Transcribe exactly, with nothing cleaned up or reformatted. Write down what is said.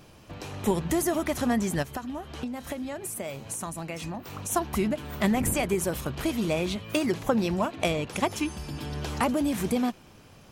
Pour deux euros quatre-vingt-dix-neuf par mois, Ina Premium, c'est sans engagement, sans pub, un accès à des offres privilèges et le premier mois est gratuit. Abonnez-vous dès maintenant.